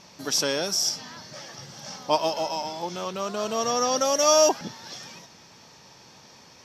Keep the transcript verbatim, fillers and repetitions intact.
Number says. Oh, oh, oh, oh, no, no, no, no, no, no, no, no.